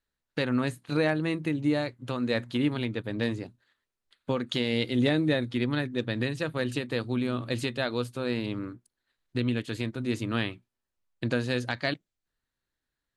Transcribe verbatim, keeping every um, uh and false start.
pero no es realmente el día donde adquirimos la independencia, porque el día donde adquirimos la independencia fue el siete de julio, el siete de agosto de, de mil ochocientos diecinueve. Entonces, acá